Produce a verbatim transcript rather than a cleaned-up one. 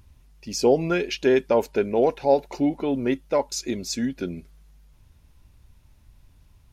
Die Sonne steht auf der Nordhalbkugel mittags im Süden.